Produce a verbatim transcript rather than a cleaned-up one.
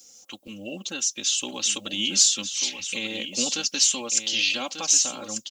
com outras pessoas sobre isso, é, com outras pessoas que já passaram